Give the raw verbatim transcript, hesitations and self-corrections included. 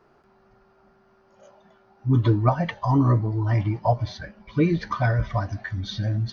Would the Right Honourable Lady opposite please clarify the concerns